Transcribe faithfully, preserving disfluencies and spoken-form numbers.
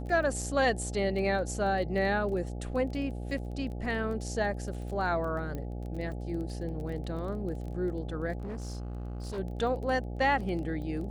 Got a sled standing outside now with twenty fifty-pound sacks of flour on it, Matthewson went on with brutal directness. So don't let that hinder you.